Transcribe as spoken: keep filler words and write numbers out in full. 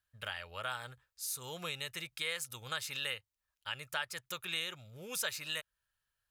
ड्रायव्हरान स म्हयने तरी केंस धुंवनाशिल्ले आनी ताचे तकलेर मूस आशिल्ले.